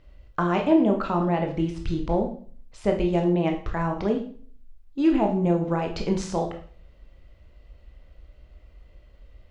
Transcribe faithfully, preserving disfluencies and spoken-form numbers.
"I am no comrade of these people," said the young man proudly. "You have no right to insult